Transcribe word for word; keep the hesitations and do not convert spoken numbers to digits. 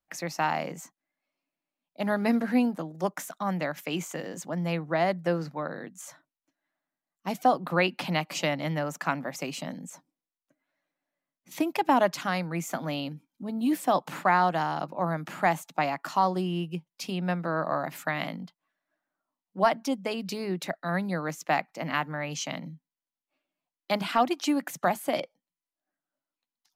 exercise and remembering the looks on their faces when they read those words. I felt great connection in those conversations. Think about a time recently when you felt proud of or impressed by a colleague, team member, or a friend. What did they do to earn your respect and admiration? And how did you express it?